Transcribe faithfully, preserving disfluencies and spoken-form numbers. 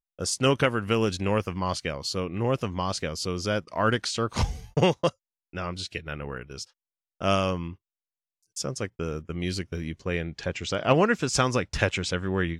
a snow-covered village north of Moscow. So north of Moscow. So is that Arctic Circle? No, I'm just kidding. I know where it is. Um, it sounds like the the music that you play in Tetris. I, I wonder if it sounds like Tetris everywhere you